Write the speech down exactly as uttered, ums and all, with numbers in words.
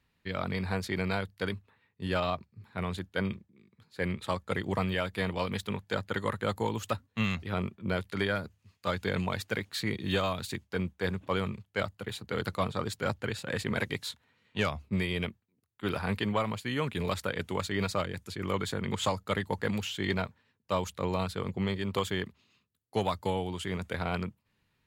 ja niin hän siinä näytteli. Ja hän on sitten sen salkkariuran jälkeen valmistunut teatterikorkeakoulusta mm. ihan näyttelijä taiteen maisteriksi ja sitten tehnyt paljon teatterissa töitä, Kansallisteatterissa esimerkiksi. Joo. Niin kyllä hänkin varmasti jonkinlaista etua siinä sai, että sillä oli se niin kuin salkkarikokemus siinä taustallaan. Se on kumminkin tosi kova koulu. Siinä tehdään